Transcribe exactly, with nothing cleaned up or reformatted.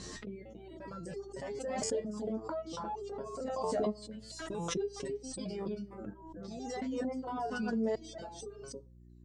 wenn man sich Textwechselung anschaut, das ist ja auch nicht wirklich Ideologie dahinter, sondern Menschen.